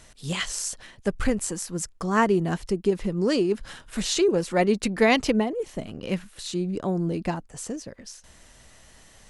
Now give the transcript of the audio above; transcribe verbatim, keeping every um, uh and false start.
Yes, the princess was glad enough to give him leave, for she was ready to grant him anything if she only got the scissors.